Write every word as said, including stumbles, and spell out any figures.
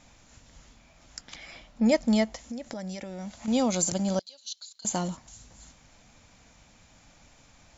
Нет, нет, не планирую. Мне уже звонила девушка, сказала.